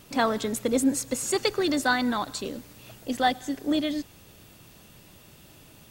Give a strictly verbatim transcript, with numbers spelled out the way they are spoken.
intelligence that isn't specifically designed not to is likely to